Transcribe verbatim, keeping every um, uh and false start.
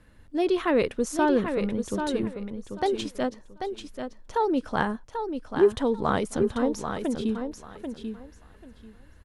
Lady Harriet was silent for a minute or two. Then she said, "Then she said, tell me, Claire, tell me, Claire, you've told lies sometimes, haven't you? Haven't you?"